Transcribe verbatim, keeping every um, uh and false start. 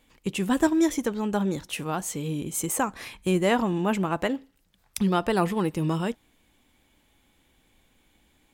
Et tu vas dormir si t'as besoin de dormir, tu vois, c'est, c'est ça. Et d'ailleurs, moi je me rappelle, je me rappelle un jour on était au Maroc,